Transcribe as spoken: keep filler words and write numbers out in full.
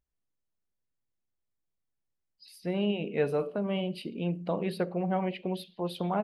Sim, exatamente. Então, isso é como realmente como se fosse uma